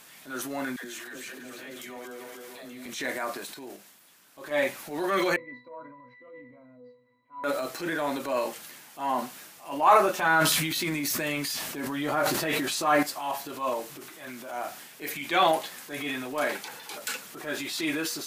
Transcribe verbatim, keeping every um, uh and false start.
and there's one in the description, and you, and you can check out this tool. Okay, well, we're going to go ahead and get started. I'm going to show you guys how to uh, put it on the bow. Um, a lot of the times you've seen these things that where you'll have to take your sights off the bow, and uh, if you don't, they get in the way. Because you see, this is